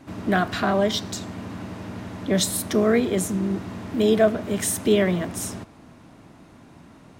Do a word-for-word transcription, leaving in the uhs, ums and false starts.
not polished. Your story is made of experience.